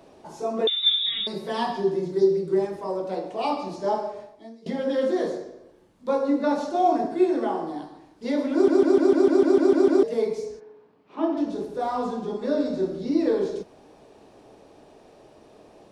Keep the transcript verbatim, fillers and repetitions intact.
somebody manufactured these baby grandfather type clocks and stuff, and here there's this. But you've got stone and creed around that. The evolution takes hundreds of thousands or millions of years to